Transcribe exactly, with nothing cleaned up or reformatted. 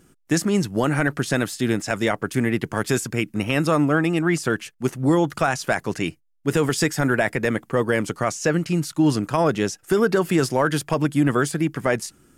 This means one hundred percent of students have the opportunity to participate in hands-on learning and research with world-class faculty. With over six hundred academic programs across seventeen schools and colleges, Philadelphia's largest public university provides